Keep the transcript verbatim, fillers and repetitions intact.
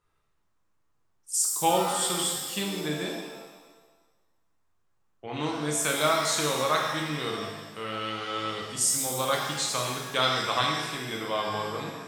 Skolsuz kim dedi? Onu mesela şey olarak bilmiyorum. Ee, isim olarak hiç tanıdık gelmedi. Hangi filmleri var bu adamın?